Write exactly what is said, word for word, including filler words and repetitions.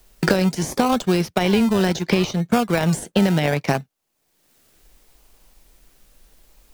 We're going to start with bilingual education programs in America.